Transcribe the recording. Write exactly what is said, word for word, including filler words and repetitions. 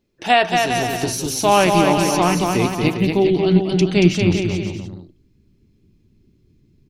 Purposes of the Society of Scientific, Technical and Educational.